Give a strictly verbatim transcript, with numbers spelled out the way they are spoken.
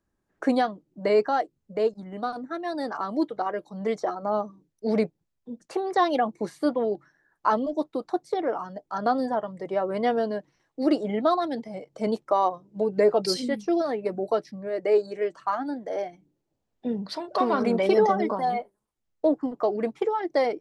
그냥 내가 내 일만 하면은 아무도 나를 건들지 않아. 우리 팀장이랑 보스도 아무것도 터치를 안, 안 하는 사람들이야. 왜냐면은 우리 일만 하면 되, 되니까 뭐 내가 몇 시에 출근하는 이게 뭐가 중요해. 내 일을 다 하는데 응, 성과만 내면 되는 거 아니야? 어, 그러니까 우린 필요할 때